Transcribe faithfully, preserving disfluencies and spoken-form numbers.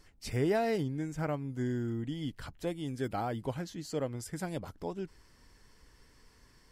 제야에 있는 사람들이 갑자기 이제 나 이거 할 수 있어라면서 세상에 막 떠들